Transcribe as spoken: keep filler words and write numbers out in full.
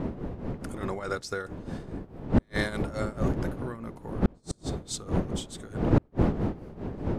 I don't know why that's there. And uh, I like the Corona chords, so let's just go ahead and